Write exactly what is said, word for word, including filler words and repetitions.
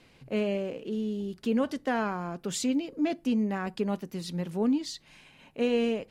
ε, η κοινότητα Τοσίνη με την α, κοινότητα της Μερβούνης. Ε,